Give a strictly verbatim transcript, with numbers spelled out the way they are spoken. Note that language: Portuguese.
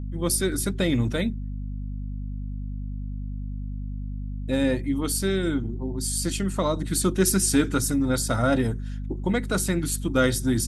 E você, você tem, não tem? É, e você, você tinha me falado que o seu T C C está sendo nessa área. Como é que está sendo estudar isso daí?